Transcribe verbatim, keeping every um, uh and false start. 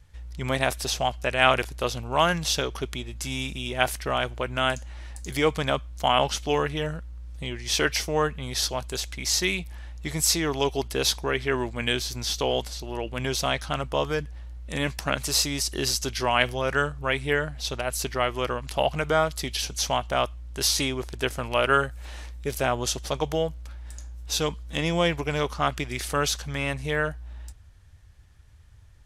You might have to swap that out if it doesn't run, so it could be the D, E, F drive, whatnot. If you open up File Explorer here, and you search for it, and you select this P C, you can see your local disk right here where Windows is installed. There's a little Windows icon above it, and in parentheses is the drive letter right here. So that's the drive letter I'm talking about. So you just would swap out the C with a different letter if that was applicable. So anyway, we're going to go copy the first command here,